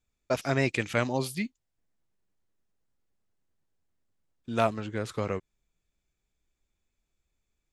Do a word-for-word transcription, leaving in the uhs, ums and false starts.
في اماكن، فاهم قصدي؟ لا مش جهاز كهربي.